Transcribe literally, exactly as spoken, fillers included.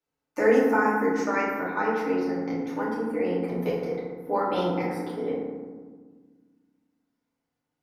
thirty-five were tried for high treason and twenty-three convicted for being executed.